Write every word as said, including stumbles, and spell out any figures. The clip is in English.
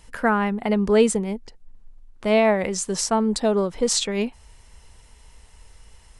crime and emblazon it. There is the sum total of history.